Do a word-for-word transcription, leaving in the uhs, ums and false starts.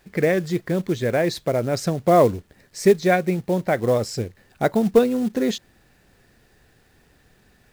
Cred Campos Gerais, Paraná, São Paulo, sediada em Ponta Grossa. Acompanhe um trecho.